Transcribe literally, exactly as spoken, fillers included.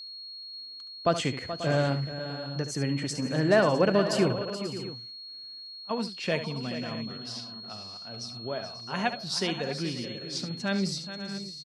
Patrick, uh, that's very interesting. Uh, Leo, what about you? I was checking my numbers uh, as well. I have to say that I agree with you. Sometimes